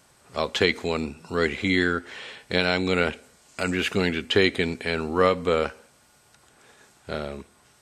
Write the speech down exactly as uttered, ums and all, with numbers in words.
I'll take one right here, and I'm gonna I'm just going to take and, and rub uh, um,